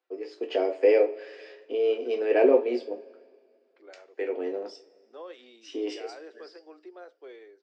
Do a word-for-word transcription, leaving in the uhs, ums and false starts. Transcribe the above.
oye, se escuchaba feo y, y no era lo mismo. Claro, Pero bueno, sí, ¿no? Y, sí, y sí, ya eso después es. en últimas, pues